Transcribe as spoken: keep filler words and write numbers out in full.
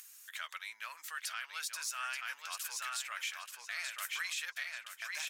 A company known for timeless design, timeless thoughtful, design construction, thoughtful construction, and free shipping, and, and free that